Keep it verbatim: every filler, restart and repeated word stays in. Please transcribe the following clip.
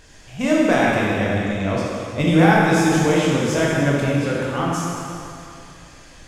Him back into everything else, and you have this situation where the Sacramento Kings are constant.